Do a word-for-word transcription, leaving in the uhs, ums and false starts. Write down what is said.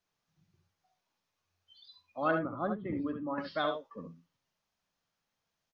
I'm hunting with my falcon.